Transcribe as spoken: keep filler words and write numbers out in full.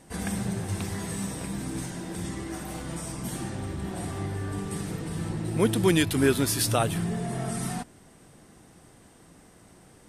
Muito bonito mesmo esse estádio.